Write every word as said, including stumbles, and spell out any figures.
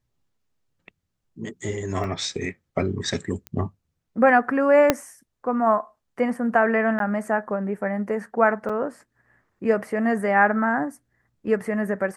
Eh, no, no sé. ¿Cuál es el club? No. Bueno, club es como tienes un tablero en la mesa con diferentes cuartos y opciones de armas y opciones de personajes.